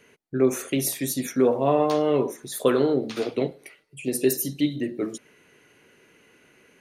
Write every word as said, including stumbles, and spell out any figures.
L'Ophrys fuciflora, Ophrys frelon ou bourdon est une espèce typique des pelouses.